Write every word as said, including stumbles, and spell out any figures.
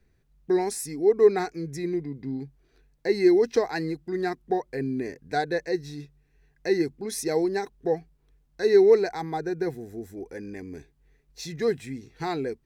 kplɔ̃ si woɖo na ŋdi nuɖuɖu eye wotsɔ anyikplu nyakpɔ ene da ɖe edzi eye kplu siawo nyakpɔ eye wole amadede vovovo ene me. Tsi dzodzoe hã le